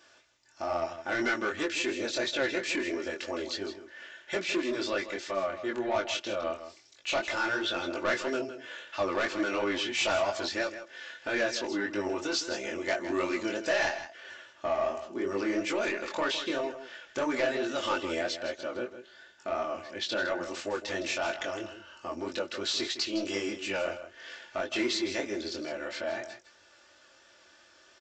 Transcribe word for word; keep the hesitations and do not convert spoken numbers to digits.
Uh, I remember hip shooting. Yes, I started hip shooting with that twenty-two. Hip shooting is like if uh, you ever watched uh, Chuck Connors on The Rifleman, how the rifleman always shot off his hip. I mean, that's what we were doing with this thing, and we got really good at that. Uh, we really enjoyed it. Of course, you know, then we got into the hunting aspect of it. Uh, I started out with a four ten shotgun, uh, moved up to a sixteen gauge uh, uh, J C Higgins, as a matter of fact.